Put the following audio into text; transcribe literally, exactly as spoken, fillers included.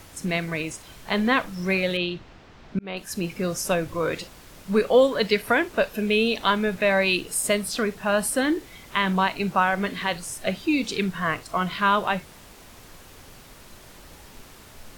memories, and that really makes me feel so good. We all are different, but for me, I'm a very sensory person, and my environment has a huge impact on how I